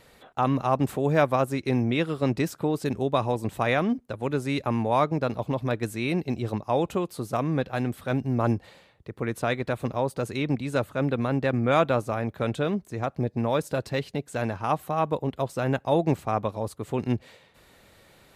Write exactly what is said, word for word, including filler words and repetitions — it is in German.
Am Abend vorher war sie in mehreren Diskos in Oberhausen feiern. Da wurde sie am Morgen dann auch nochmal gesehen in ihrem Auto zusammen mit einem fremden Mann. Die Polizei geht davon aus, dass eben dieser fremde Mann der Mörder sein könnte. Sie hat mit neuester Technik seine Haarfarbe und auch seine Augenfarbe rausgefunden.